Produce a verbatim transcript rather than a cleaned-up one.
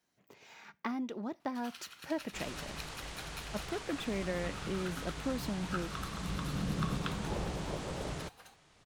And what about perpetrator? A perpetrator is a person who